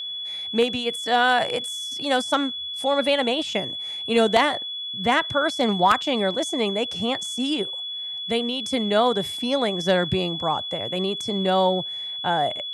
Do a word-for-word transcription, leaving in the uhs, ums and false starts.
Maybe it's, uh, it's, you know, some form of animation. You know, that, that person watching or listening, they can't see you. They need to know the feelings that are being brought there. They need to know, uh,